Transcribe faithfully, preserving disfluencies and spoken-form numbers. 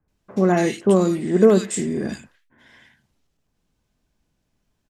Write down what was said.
我来做娱乐剧。